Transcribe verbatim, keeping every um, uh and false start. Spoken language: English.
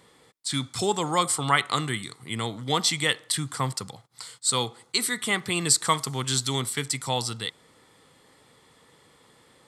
to pull the rug from right under you, you know, once you get too comfortable. So if your campaign is comfortable just doing fifty calls a day,